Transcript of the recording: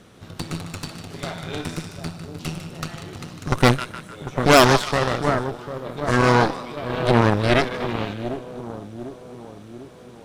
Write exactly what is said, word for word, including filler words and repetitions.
Okay. Yeah, let's try that. Uh,